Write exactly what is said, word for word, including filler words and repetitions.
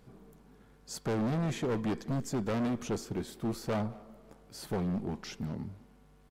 Spełnienie się obietnicy danej przez Chrystusa swoim uczniom.